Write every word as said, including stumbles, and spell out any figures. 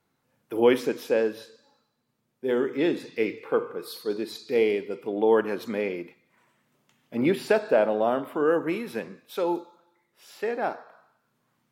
The voice that says, there is a purpose for this day that the Lord has made. And you set that alarm for a reason. So sit up